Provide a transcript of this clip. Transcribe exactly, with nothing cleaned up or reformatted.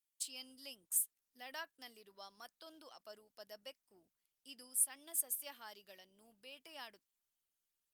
Asian links, ಲಡಾಖ್‌ನಲ್ಲಿರುವ ಮತ್ತೊಂದು ಅಪರೂಪದ ಬೆಕ್ಕು, ಇದು ಸಣ್ಣ ಸಸ್ಯಾಹಾರಿಗಳನ್ನು ಬೇಟೆಯಾಡುತ್ತದೆ.